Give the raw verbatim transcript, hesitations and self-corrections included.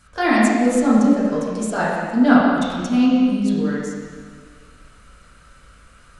Clarence with some difficulty deciphered the note which contained these words: